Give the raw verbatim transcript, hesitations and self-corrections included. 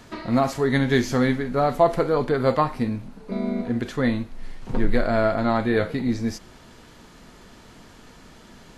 And that's what you're going to do. So if, it, if I put a little bit of a backing in between, you'll get uh, an idea. I keep using this